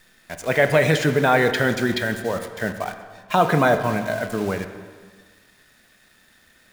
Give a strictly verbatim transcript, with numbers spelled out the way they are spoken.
Like I play History of Benalia turn three, turn four, turn five. How can my opponent ever win it?